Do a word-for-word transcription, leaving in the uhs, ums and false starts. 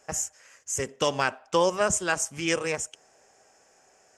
se toma todas las birrias